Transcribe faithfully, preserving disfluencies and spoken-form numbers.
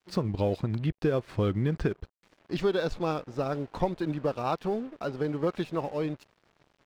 Unterstützung brauchen, gibt er folgenden Tipp. Ich würde erstmal sagen, kommt in die Beratung. Also wenn du wirklich noch orientiert